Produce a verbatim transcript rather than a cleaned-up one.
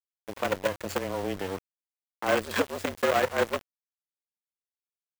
quite a bit considering what we do. I was just listening to, I, I've